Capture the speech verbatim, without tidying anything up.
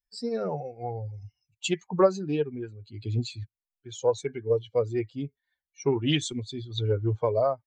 Assim, é um, um típico brasileiro mesmo aqui, que a gente, o pessoal sempre gosta de fazer aqui, chouriço, não sei se você já viu falar.